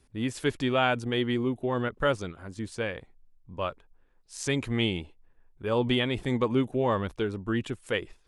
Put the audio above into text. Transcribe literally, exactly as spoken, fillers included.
These fifty lads may be lukewarm at present, as you say, but, sink me, they'll be anything but lukewarm if there's a breach of faith.